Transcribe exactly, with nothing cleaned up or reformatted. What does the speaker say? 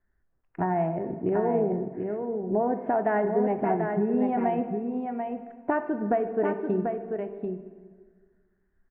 Ah, é, eu, ah, é, eu morro de saudade morro do mercadinho, mas, mas tá tudo bem por tá aqui. Tudo bem por aqui.